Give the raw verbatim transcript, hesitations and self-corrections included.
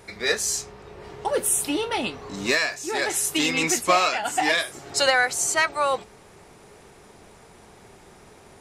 Like this. Oh, it's steaming. Yes, you yes, have a steaming, steaming spuds. Yes. So there are several